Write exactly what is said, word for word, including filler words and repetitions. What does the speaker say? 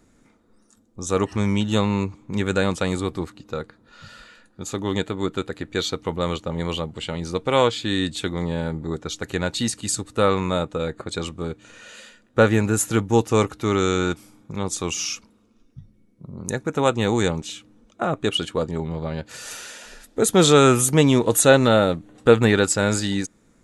Zaróbmy milion, nie wydając ani złotówki, tak? Więc ogólnie to były te takie pierwsze problemy, że tam nie można było się o nic doprosić, ogólnie były też takie naciski subtelne, tak, chociażby pewien dystrybutor, który, no cóż, jakby to ładnie ująć, a pieprzyć ładnie umowanie. Powiedzmy, że zmienił ocenę pewnej recenzji,